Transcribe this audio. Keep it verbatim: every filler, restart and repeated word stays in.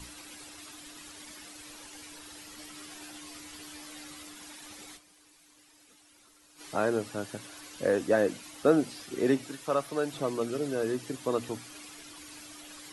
Aynen kanka. Ee, yani ben elektrik tarafından hiç anlamıyorum ya. Elektrik bana çok